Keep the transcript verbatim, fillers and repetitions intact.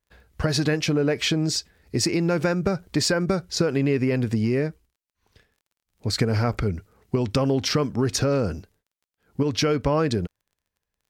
Presidential elections, is it in November, December, certainly near the end of the year? What's going to happen? Will Donald Trump return? Will Joe Biden?